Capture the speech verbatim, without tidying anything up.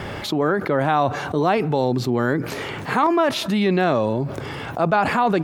work or how light bulbs work, how much do you know about how the